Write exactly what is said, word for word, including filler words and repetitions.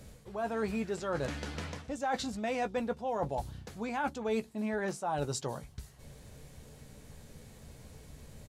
whether he deserted. His actions may have been deplorable. We have to wait and hear his side of the story.